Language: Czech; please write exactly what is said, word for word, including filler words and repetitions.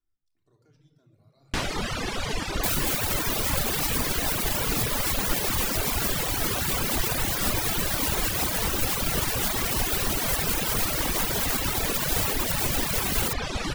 Pro každý ten rara